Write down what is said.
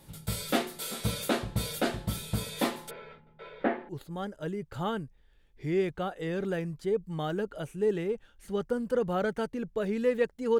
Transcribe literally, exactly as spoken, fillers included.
उस्मान अली खान हे एका एअरलाईनचे मालक असलेले स्वतंत्र भारतातील पहिले व्यक्ती होते.